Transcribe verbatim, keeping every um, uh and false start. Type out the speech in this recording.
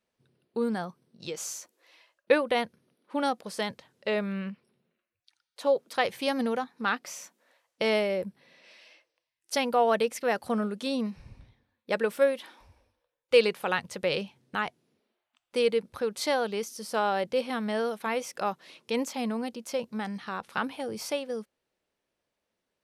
Udenad. Yes. Øv den. hundrede procent. Øhm, to, tre, fire minutter max. Øh, tænk over, at det ikke skal være kronologien. Jeg blev født. Det er lidt for langt tilbage. Nej. Det er det prioriterede liste, så det her med faktisk at gentage nogle af de ting, man har fremhævet i C V'et,